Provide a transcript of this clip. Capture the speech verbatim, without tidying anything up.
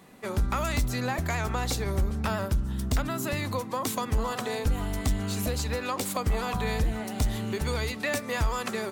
I want you to like I am a show. Uh, I know say you go born for me one day. She said she did long for me all day. Baby, why you dare me? I want you.